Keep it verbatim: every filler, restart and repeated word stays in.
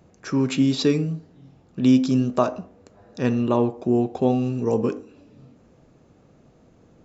Chu Chee Seng Lee Kin Tat and Lau Kuo Kwong Robert